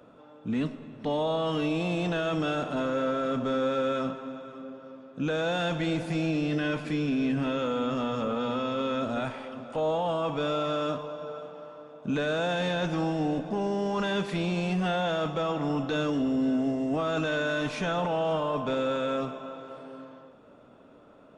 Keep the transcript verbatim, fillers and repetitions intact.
للطاغين مآبا لابثين فيها أحقابا لا يذوقون فيها بردا ولا شرابا